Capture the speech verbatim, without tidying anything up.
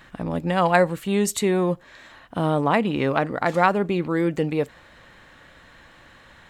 I'm like, no, I refuse to uh, lie to you. I'd, I'd rather be rude than be a...